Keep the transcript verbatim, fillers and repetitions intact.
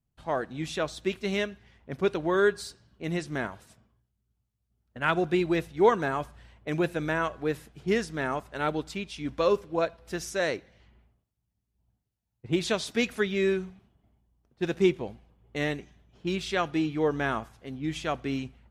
heart. You shall speak to him and put the words in his mouth. And I will be with your mouth and with the mouth with his mouth, and I will teach you both what to say. And he shall speak for you to the people, and he shall be your mouth, and you shall be